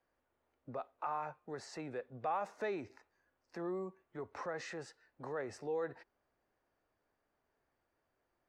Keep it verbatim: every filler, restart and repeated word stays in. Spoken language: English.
but I receive it by faith through your precious grace. Lord,